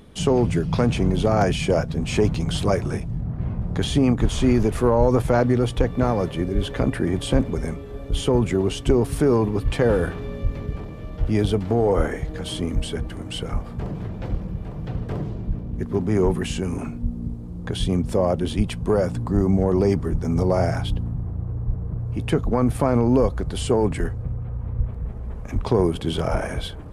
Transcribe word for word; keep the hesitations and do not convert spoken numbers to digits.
soldier clenching his eyes shut and shaking slightly. Qasim could see that for all the fabulous technology that his country had sent with him, the soldier was still filled with terror. He is a boy, Qasim said to himself. It will be over soon, Qasim thought as each breath grew more labored than the last. He took one final look at the soldier and closed his eyes.